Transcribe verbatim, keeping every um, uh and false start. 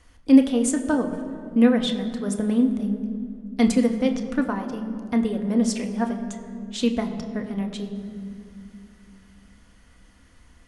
In the case of both, nourishment was the main thing, and to the fit providing and the administering of it, she bent her energy.